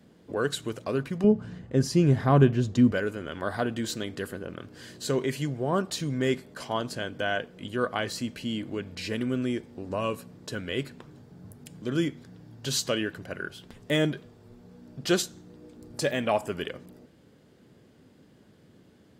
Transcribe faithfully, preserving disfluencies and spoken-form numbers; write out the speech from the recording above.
works with other people and seeing how to just do better than them or how to do something different than them. So if you want to make content that your I C P would genuinely love to make, literally just study your competitors. And just to end off the video,